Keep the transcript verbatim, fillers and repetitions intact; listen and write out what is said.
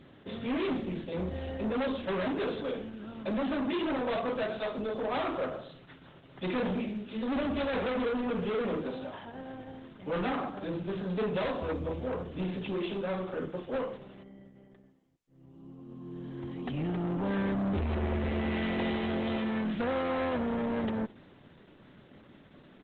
experience these things in the most horrendous way. And there's a reason Allah put that stuff in the Quran for us. Because we, we don't feel like we're the only ones dealing with this stuff. We're not. This, this has been dealt with before. These situations have occurred before.